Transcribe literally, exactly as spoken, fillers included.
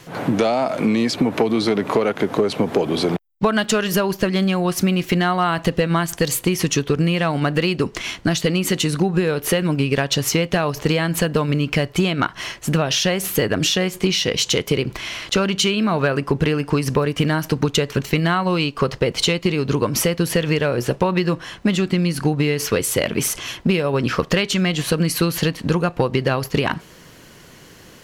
da nismo poduzeli korake koje smo poduzeli. Borna Ćorić zaustavljen je u osmini finala A T P Masters tisuću turnira u Madridu. Naš tenisač izgubio je od sedmog igrača svijeta, Austrijanca Dominika Thiema, s dva šest, sedam šest i šest četiri. Ćorić je imao veliku priliku izboriti nastup u četvrtfinalu i kod pet četiri u drugom setu servirao je za pobjedu, međutim izgubio je svoj servis. Bio je ovo njihov treći međusobni susret, druga pobjeda Austrijan.